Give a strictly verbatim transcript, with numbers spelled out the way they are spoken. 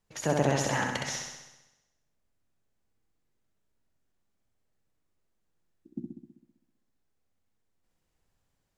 extraterrestre antes.